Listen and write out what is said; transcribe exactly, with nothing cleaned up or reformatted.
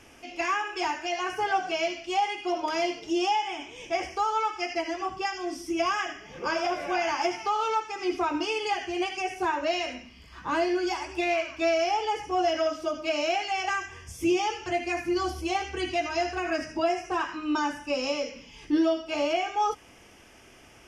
Cambia, que Él hace lo que Él quiere y como Él quiere. Es todo lo que tenemos que anunciar allá afuera. Es todo lo que mi familia tiene que saber. Aleluya, que, que Él es poderoso, que Él era siempre, que ha sido siempre y que no hay otra respuesta más que Él. Lo que hemos